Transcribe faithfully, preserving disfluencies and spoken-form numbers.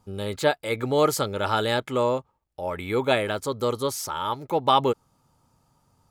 चेन्नयच्या एग्मोर संग्रहालयांतलो ऑडियो गायडाचो दर्जो सामको बाबत.